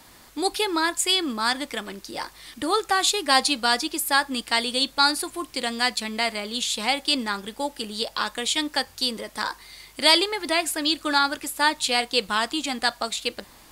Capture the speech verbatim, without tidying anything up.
मुख्य मार्ग से मार्गक्रमण किया। ढोल ताशे गाजी बाजी के साथ निकाली गई पाँच सौ फुट तिरंगा झंडा रैली शहर के नागरिकों के लिए आकर्षण का केंद्र था। रैली में विधायक समीर कुणावर के साथ शहर के भारतीय जनता पक्ष के